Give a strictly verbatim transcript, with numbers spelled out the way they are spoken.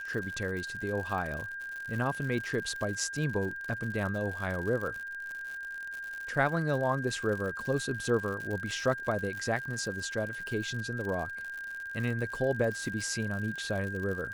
tributaries to the Ohio and often made trips by steamboat up and down the Ohio River. Traveling along this river, a close observer will be struck by the exactness of the stratifications in the rock and in the coal beds to be seen on each side of the river.